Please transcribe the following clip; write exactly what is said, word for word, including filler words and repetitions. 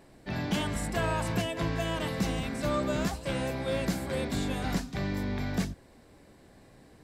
And the star-spangled banner hangs overhead with friction.